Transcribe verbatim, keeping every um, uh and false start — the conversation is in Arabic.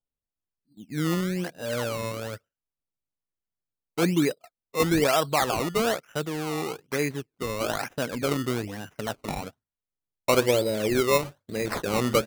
مين آه اللي اللي اربع لعيبه خدوا جايزه آه، احسن البالون دور يعني احسن لاعب في العالم. أربع لعيبة ماشي. عندك